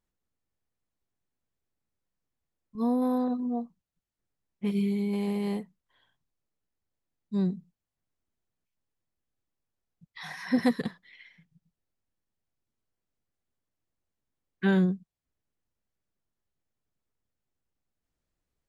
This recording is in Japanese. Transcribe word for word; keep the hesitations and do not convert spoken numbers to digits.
ああ、へえ、うん。うん。